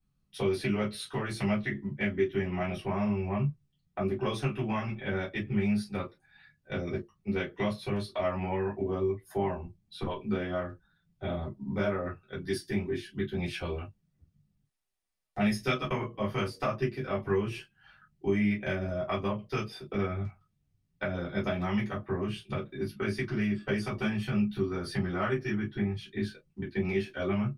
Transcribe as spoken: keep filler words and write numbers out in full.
So the silhouette score is symmetric between minus one and one. And the closer to one, uh, it means that uh, the, the clusters are more well formed. So they are uh, better uh, distinguished between each other. And instead of, of a static approach, we uh, adopted uh, a, a dynamic approach that is basically pays attention to the similarity between each, between each element